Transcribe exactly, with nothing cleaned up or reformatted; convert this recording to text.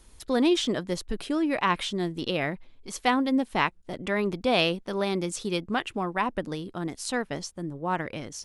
Explanation of this peculiar action of the air is found in the fact that during the day the land is heated much more rapidly on its surface than the water is.